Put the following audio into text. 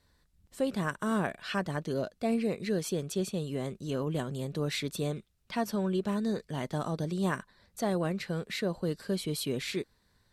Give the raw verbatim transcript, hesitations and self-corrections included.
菲塔阿尔哈达德担任热线接线员也有两年多时间，他从黎巴嫩来到澳大利亚，在完成社会科学学士，